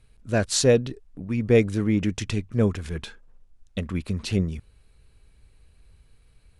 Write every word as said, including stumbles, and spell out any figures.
That said, we beg the reader to take note of it, and we continue.